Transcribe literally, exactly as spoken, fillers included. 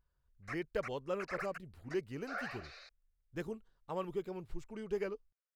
ব্লেডটা বদলানোর কথা আপনি ভুলে গেলেন কী করে? দেখুন আমার মুখে কেমন ফুসকুড়ি উঠে গেল!